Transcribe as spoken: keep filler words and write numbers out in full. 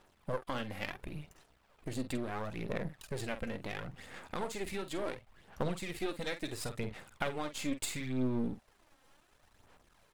or unhappy. There's a duality there. There's an up and a down. I want you to feel joy. I want you to feel connected to something. I want you to